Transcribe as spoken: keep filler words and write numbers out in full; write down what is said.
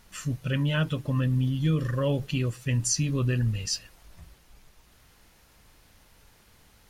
Fu premiato come miglior rookie offensivo del mese.